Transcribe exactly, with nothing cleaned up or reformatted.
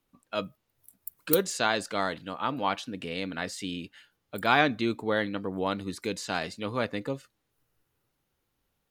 a good size guard. You know, I'm watching the game and I see a guy on Duke wearing number one who's good size. You know who I think of?